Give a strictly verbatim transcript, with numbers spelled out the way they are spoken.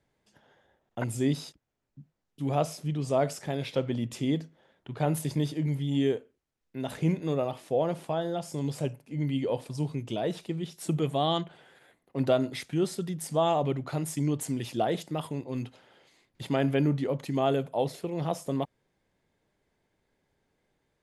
An sich, du hast, wie du sagst, keine Stabilität. Du kannst dich nicht irgendwie nach hinten oder nach vorne fallen lassen. Du musst halt irgendwie auch versuchen, Gleichgewicht zu bewahren. Und dann spürst du die zwar, aber du kannst sie nur ziemlich leicht machen. Und ich meine, wenn du die optimale Ausführung hast, dann